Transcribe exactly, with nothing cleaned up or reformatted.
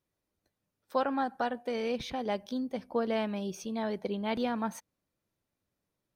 Forma parte de ella la quinta escuela de medicina veterinaria más antigua del mundo.